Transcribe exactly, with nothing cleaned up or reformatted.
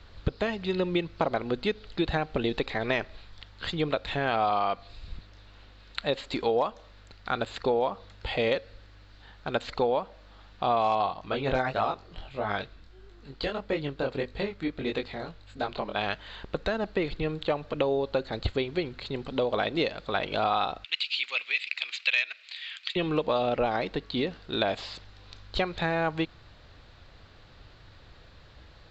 bật tay dương lâm miên par bản một tiết cứ tha phần liều tới kháng nè khi nhôm đặt tha sto underscore page underscore mấy cái right đó rồi chắc nó pe nhôm tờ về page vì phần liều tới kháng đam thòng là bật tay nó pe nhôm trong đồ tới kháng chỉ vinh vinh nhôm đồ cái lại nè cái lại keyword với constraint nhôm lục right tới chia less chăm tha việc